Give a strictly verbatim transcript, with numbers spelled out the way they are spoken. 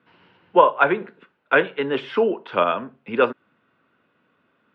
Well, I think in the short term, he doesn't